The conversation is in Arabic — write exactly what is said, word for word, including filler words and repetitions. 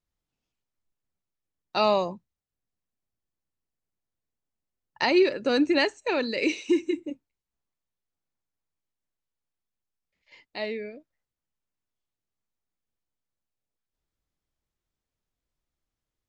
اه. ايوه، طب انت ناسيه ولا ايه؟ ايوه.